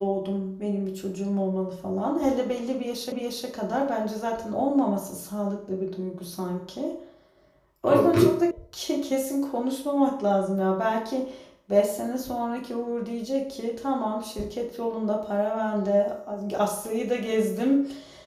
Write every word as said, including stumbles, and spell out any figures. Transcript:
doğdum, benim bir çocuğum olmalı falan. Hele belli bir yaşa bir yaşa kadar bence zaten olmaması sağlıklı bir duygu sanki. O yüzden çok da kesin konuşmamak lazım ya. Belki beş sene sonraki Uğur diyecek ki tamam şirket yolunda, para bende, Aslı'yı da gezdim.